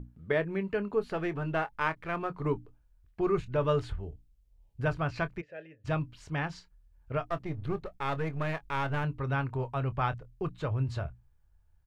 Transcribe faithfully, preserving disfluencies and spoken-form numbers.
ब्याडमिन्टनको सबैभन्दा आक्रामक रूप पुरुष डबल्स हो, जसमा शक्तिशाली जम्प स्म्यास र अति द्रुत आवेगमय आदानप्रदानको अनुपात उच्च हुन्छ।